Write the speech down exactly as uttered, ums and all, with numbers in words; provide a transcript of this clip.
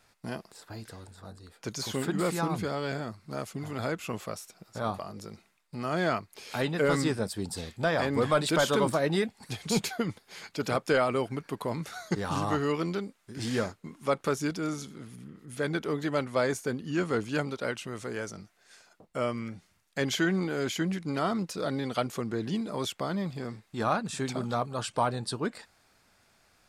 Ja. zwanzig zwanzig. Das ist schon fünf über Jahren. fünf Jahre her. Ja, fünfeinhalb ja. schon fast. Das ist ja. Wahnsinn. Naja. Eines ähm, passiert in der Zwischenzeit. Naja, ein, wollen wir nicht weiter stimmt. darauf eingehen? Das stimmt. Das habt ihr ja alle auch mitbekommen, ja. liebe Hörenden. Ja. Was passiert ist, wenn das irgendjemand weiß, dann ihr, weil wir haben das alles schon wieder vergessen. Ähm, einen schönen, äh, schönen guten Abend an den Rand von Berlin aus Spanien hier. Ja, einen schönen Tag. Guten Abend nach Spanien zurück.